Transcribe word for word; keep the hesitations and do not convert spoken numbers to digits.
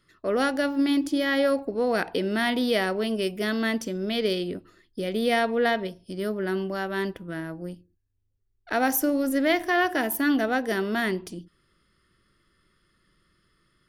olwa gavumenti yaayo okubowa emmaali yaabwe ng'egamba nti emmere eyo yali ya bulabe eri obulamu bw'abantu baabwe. Abasuubuzi beekalakaasa nga bagamba nti